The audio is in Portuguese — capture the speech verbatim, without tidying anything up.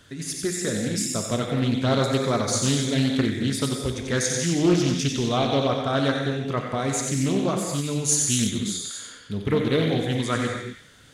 especialista para comentar as declarações da entrevista do podcast de hoje, intitulado A Batalha contra Pais que Não Vacinam os Filhos. No programa, ouvimos a